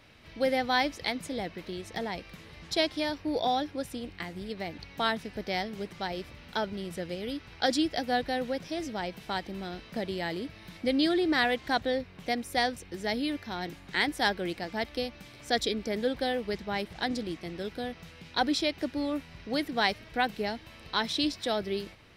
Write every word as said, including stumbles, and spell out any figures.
with their wives and celebrities alike. Check here who all were seen at the event. Parthiv Patel with wife Avni Zaveri, Ajit Agarkar with his wife Fatima Ghadiali, the newly married couple themselves Zahir Khan and Sagarika Ghatke, Sachin Tendulkar with wife Anjali Tendulkar, Abhishek Kapoor with wife Pragya, Ashish Chaudhary